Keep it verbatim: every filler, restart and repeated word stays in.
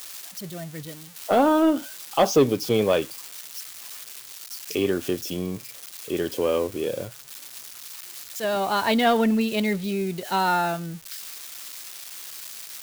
to join Virginia? Uh, I'll say between like eight or fifteen, eight or twelve, yeah. So uh, I know when we interviewed um,